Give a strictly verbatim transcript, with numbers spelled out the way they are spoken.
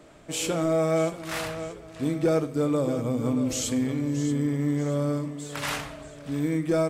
شب دیگر دلم شیر است، دیگر